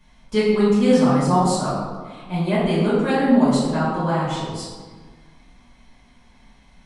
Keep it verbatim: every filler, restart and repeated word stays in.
Dick winked his eyes also, and yet they looked rather moist about the lashes.